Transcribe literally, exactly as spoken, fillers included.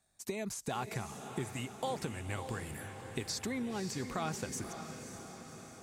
Stamps dot com is the ultimate no-brainer. It streamlines your processes